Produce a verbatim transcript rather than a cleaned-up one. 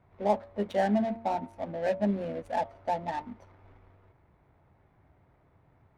blocked the German advance on the river Meuse at Dinant.